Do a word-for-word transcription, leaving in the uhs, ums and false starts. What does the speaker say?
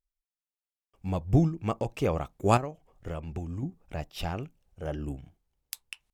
Mabul ma okiewo rakwaro, rambulu, rachal, ralum.